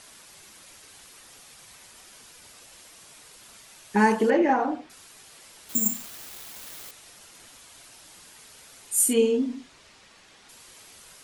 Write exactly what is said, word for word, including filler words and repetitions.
Ah, que legal. Sim.